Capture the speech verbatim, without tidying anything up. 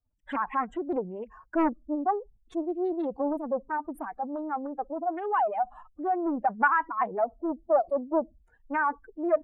หาทางช่วยกูอย่างนี้คือมึงต้องคิดวิธีดีกูจะไปปรึกษากับมึงอะมึงแต่กูทนไม่ไหวแล้วเพื่อนมึงจะบ้าตายแล้วกูปวดจนกูงานเรียน